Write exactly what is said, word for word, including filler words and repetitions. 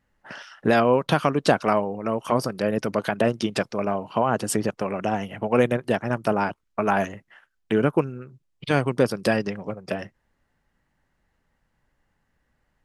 แล้วถ้าเขารู้จักเราแล้วเขาสนใจในตัวประกันได้จริงๆจากตัวเราเขาอาจจะซื้อจากตัวเราได้ไงผมก็เลยเน้นอยากให้ทำตลาดออนไลน์หรือถ้าคุณใช่คุณเป็ดสนใจจริงผมก็สนใจ